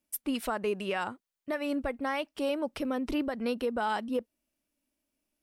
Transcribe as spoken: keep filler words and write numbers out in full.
इस्तीफा दे दिया। नवीन पटनायक के मुख्यमंत्री बनने के बाद ये